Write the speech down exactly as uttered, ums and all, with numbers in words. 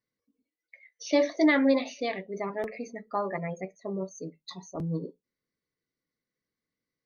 Llyfr sy'n amlinellu'r egwyddorion Cristnogol gan Isaac Thomas yw Trosom Ni.